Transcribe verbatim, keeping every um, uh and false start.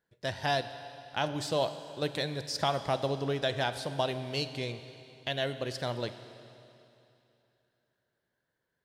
the head, and we saw like in its counterpart W W E that you have somebody making, and everybody's kind of like